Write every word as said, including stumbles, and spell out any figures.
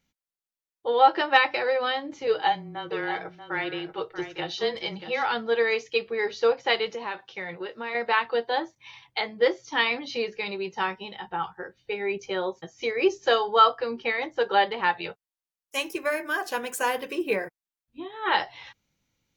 Welcome back, everyone, to another, another Friday book Friday discussion. Book and discussion. Here on Literary Escape, we are so excited to have Karen Whitmire back with us. And this time, she is going to be talking about her fairy tales series. So welcome, Karen. So glad to have you. Thank you very much. I'm excited to be here. Yeah.